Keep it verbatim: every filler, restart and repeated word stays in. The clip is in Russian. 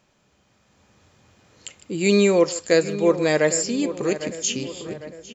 юниорская сборная россии против чехии